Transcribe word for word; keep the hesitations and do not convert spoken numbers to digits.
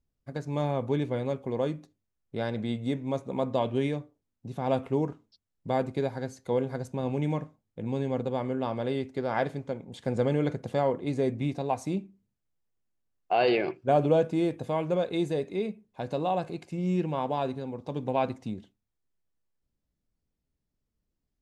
حاجه اسمها بولي فينال كلورايد. يعني بيجيب مس- ماده عضويه، يضيف عليها كلور. بعد كده حاجه تكون حاجه اسمها مونيمر. المونيمر ده بعمل له عمليه كده. عارف انت مش كان زمان يقول لك التفاعل ايه زائد بي يطلع سي؟ ايوه. لا دلوقتي ايه التفاعل ده بقى، ايه زائد ايه هيطلع لك ايه كتير مع بعض كده، مرتبط ببعض كتير.